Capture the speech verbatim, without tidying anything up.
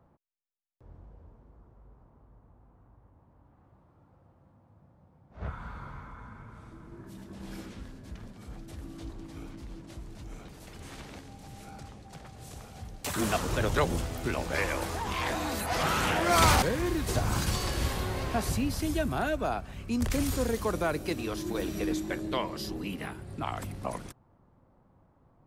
Un agujero Drogu. Lo veo. Berta. Así se llamaba. Intento recordar que Dios fue el que despertó su ira. No importa.